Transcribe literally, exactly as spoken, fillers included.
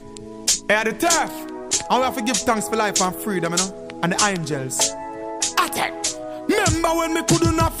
Hey, at the turf, and we have to give thanks for life and freedom, you know, and the angels. Attack! Remember when me couldn't have